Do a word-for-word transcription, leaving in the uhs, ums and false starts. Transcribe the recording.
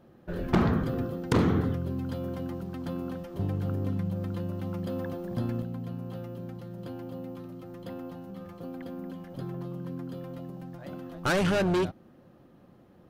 Ai hơn Nick